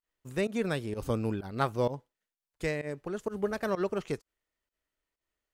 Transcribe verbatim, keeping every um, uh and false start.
δεν γύρναγε η οθονούλα να δω και πολλές φορές μπορεί να κάνω ολόκληρο σκέτς.